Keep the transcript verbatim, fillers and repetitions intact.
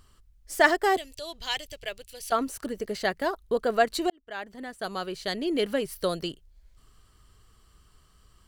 సహకారంతో భారత ప్రభుత్వ సాంస్కృతిక శాఖ ఒక వర్చువల్ ప్రార్థనా సమావేశాన్ని నిర్వహిస్తోంది.